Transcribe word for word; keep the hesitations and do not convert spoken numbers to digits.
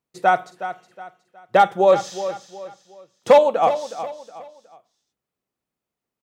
that, that was told us